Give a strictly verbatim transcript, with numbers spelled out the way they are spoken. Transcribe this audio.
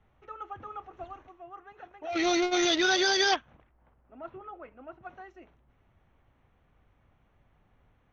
Falta uno, falta uno, por favor, por favor, vengan, vengan. ¡Uy, uy, uy! ¡Ayuda, ayuda, ayuda! Nomás uno, güey, nomás falta ese.